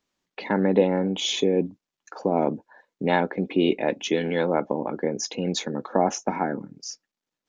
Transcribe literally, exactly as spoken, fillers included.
Camadhanshid Club now compete at junior level against teams from across the Highlands.